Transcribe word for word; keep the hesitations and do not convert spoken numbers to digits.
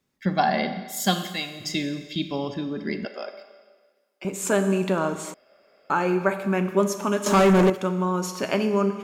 provide something to people who would read the book. It certainly does. I recommend Once Upon a Time I Lived on Mars to anyone